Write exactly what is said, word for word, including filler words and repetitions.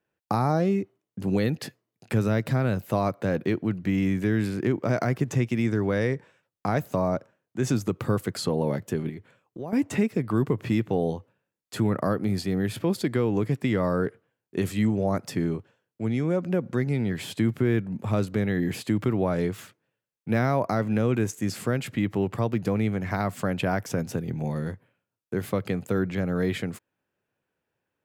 I went because I kind of thought that it would be, there's, it, I, I could take it either way. I thought this is the perfect solo activity. Why take a group of people to an art museum? You're supposed to go look at the art if you want to. When you end up bringing your stupid husband or your stupid wife, now I've noticed these French people probably don't even have French accents anymore. They're fucking third generation.